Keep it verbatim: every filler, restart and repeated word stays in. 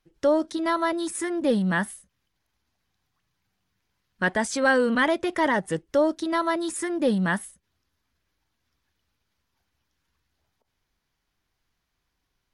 と沖縄に住んでいます。私は生まれてからずっと沖縄に住んでいます。